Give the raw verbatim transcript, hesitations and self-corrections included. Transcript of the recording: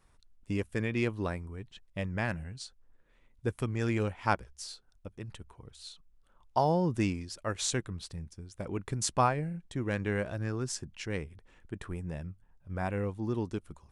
the affinity of language and manners, the familiar habits of intercourse. All these are circumstances that would conspire to render an illicit trade between them a matter of little difficulty.